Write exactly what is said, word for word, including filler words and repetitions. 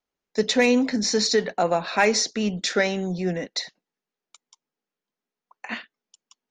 The train consisted of a high-speed train unit.